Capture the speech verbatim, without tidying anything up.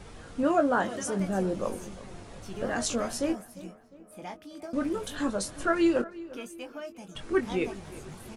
Your life is invaluable, but Astarothi would not have us throw you, would you?